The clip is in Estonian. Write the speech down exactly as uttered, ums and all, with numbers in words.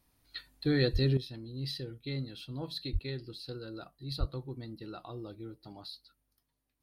Töö- ja terviseminister Jevgeni Ossinovski keeldus sellele lisadokumendile alla kirjutamast.